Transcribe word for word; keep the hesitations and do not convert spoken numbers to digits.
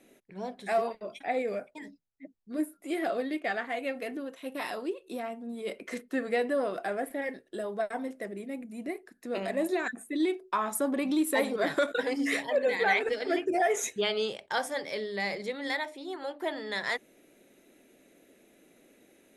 اللي هو انتوا ازاي او ايوه. كده؟ بصي هقولك على حاجة بجد مضحكة قوي، يعني كنت بجد ببقى مثلا لو بعمل تمرينة جديدة كنت ببقى اه، نازلة على السلم أعصاب رجلي سايبة. قادرة مش قادرة. نازلة انا على عايزة رجلي اقول ما لك ترعش. يعني اصلا ال- الجيم اللي انا فيه ممكن